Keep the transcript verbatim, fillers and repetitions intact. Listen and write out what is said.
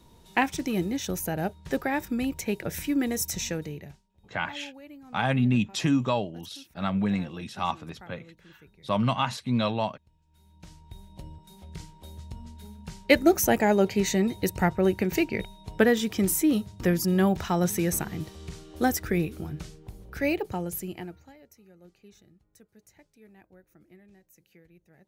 After the initial setup, the graph may take a few minutes to show data. Cash. I only need two goals and I'm winning at least half of this pick. So I'm not asking a lot. It looks like our location is properly configured, but as you can see, there's no policy assigned. Let's create one. Create a policy and apply it to your location to protect your network from internet security threats